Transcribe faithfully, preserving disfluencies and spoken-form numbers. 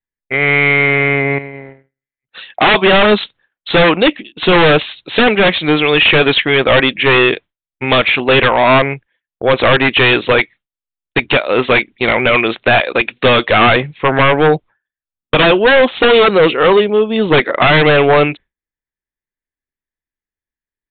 Mm, I'll be honest. So Nick, so uh, Sam Jackson doesn't really share the screen with R D J much later on. Once R D J is like the is like you know known as that like the guy for Marvel. But I will say in those early movies like Iron Man one.